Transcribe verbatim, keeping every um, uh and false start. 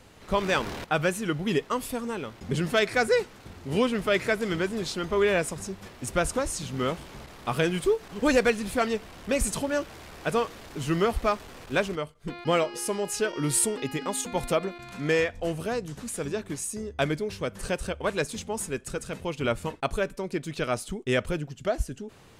Calm down. Ah vas-y, le bruit il est infernal. Mais je vais me faire écraser. Gros, je vais me faire écraser, mais vas-y, je sais même pas où il est la sortie. Il se passe quoi si je meurs? Ah, rien du tout? Oh, il y a Baldi le fermier. Mec, c'est trop bien. Attends, je meurs pas. Là, je meurs. Bon, alors, sans mentir, le son était insupportable. Mais en vrai, du coup, ça veut dire que si, admettons que je sois très très... En fait, là-dessus, je pense, c'est d'être très très proche de la fin. Après, t'attends qu'il y ait le truc qui rase tout. Et après, du coup, tu passes, c'est tout.